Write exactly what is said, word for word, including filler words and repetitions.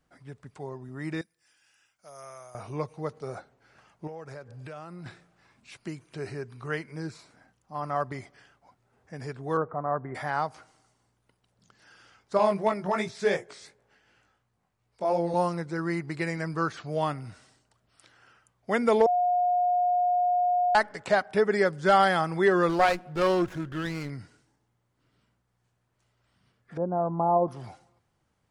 I get before we read it, uh, look what the Lord had done, speak to his greatness on our be and his work on our behalf. Psalm one twenty-six. Follow along as I read, beginning in verse one. When the Lord back the captivity of Zion, we are like those who dream. Then our mouths